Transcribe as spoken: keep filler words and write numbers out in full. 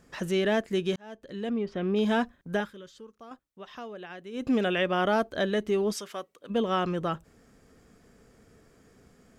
تحذيرات لجهات لم يسميها داخل الشرطة، وحاول العديد من العبارات التي وصفت بالغامضة.